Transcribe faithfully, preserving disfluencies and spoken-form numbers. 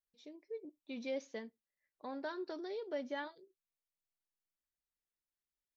Çünkü cücesin. Ondan dolayı bacağın